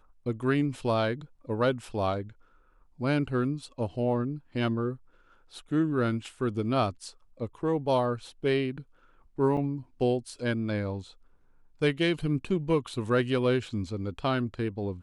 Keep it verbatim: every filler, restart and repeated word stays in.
a green flag, a red flag, lanterns, a horn, hammer, screw wrench for the nuts, a crowbar, spade, broom, bolts, and nails. They gave him two books of regulations and a timetable of